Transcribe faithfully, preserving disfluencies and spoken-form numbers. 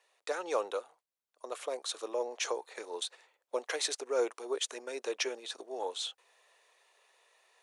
Down yonder, on the flanks of the long chalk hills, one traces the road by which they made their journey to the wars.